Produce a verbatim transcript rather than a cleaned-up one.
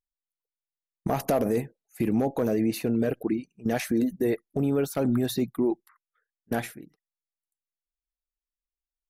Más tarde, firmó con la división Mercury y Nashville de Universal Music Group, Nashville.